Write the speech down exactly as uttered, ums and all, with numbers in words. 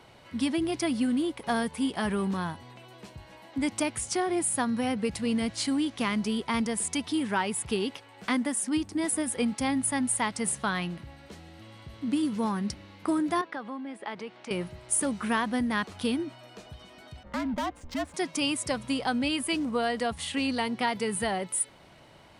giving it a unique earthy aroma. The texture is somewhere between a chewy candy and a sticky rice cake, and the sweetness is intense and satisfying. Be warned, Konda Kavum is addictive, so grab a napkin. And that's just a taste of the amazing world of Sri Lanka desserts.